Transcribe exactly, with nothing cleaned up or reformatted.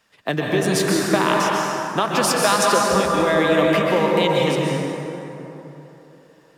And the business grew fast. Not just fast to a point where, you know, people in his